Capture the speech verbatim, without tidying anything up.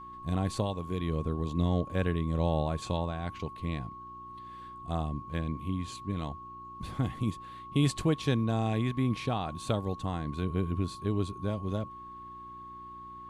and I saw the video. There was no editing at all. I saw the actual cam. Um, and he's, you know, he's he's twitching. Uh, he's being shot several times. It, it was it was that was that.